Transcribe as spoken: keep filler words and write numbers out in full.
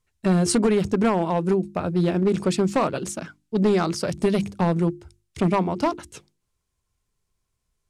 eh, så går det jättebra att avropa via en villkorsjämförelse. Och det är alltså ett direkt avrop från ramavtalet.